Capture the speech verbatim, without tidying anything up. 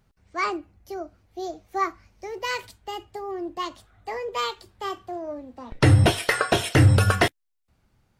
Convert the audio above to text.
ワン、ツー、スリー、フォー。トゥンタキタトゥンタキトゥンタキタトゥンタキ。